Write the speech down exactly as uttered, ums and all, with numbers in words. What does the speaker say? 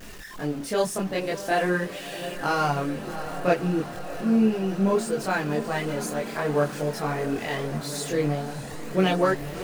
until something gets better. Um, but m- m- most of the time, my plan is like I work full time and streaming. When I work